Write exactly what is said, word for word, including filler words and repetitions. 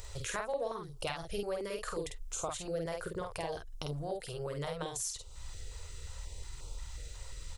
They travelled on, galloping when they could, trotting when they could not gallop, and walking when they must.